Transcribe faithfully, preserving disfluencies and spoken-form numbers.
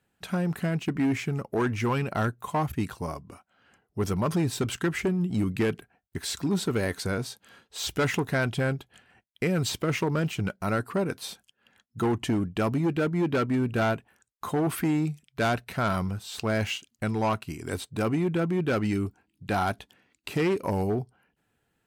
time contribution, or join our coffee club. With a monthly subscription, you get exclusive access, special content, and special mention on our credits. Go to www.ko-fi.com slash Enlawkey. That's www.ko